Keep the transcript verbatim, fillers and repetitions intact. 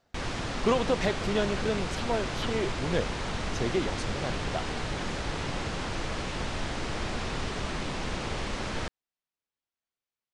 그로부터 백구 년이 흐른 삼월 팔일 오늘, 세계 여성의 날입니다.